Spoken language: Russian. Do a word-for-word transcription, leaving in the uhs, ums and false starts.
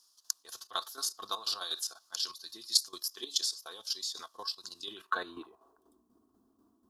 Этот процесс продолжается, о чем свидетельствуют встречи, состоявшиеся на прошлой неделе в Каире.